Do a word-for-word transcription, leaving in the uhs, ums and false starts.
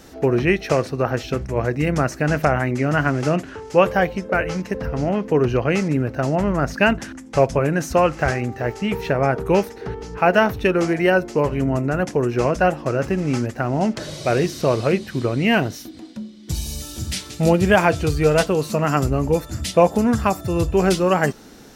پروژه چهارصد و هشتاد واحدی مسکن فرهنگیان همدان با تاکید بر اینکه تمام پروژه‌های نیمه تمام مسکن تا پایان سال تعیین تکلیف شود گفت هدف جلوگیری از باقی ماندن پروژه‌ها در حالت نیمه تمام برای سال‌های طولانی است. مدیر حج و زیارت استان همدان گفت تاکنون هفتاد و دو هزار و هشتصد